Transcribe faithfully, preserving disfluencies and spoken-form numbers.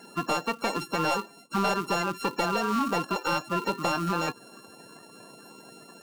की ताकत का इस्तेमाल हमारी जानिब से पहले नहीं बल्कि आखिरी इक़दाम होना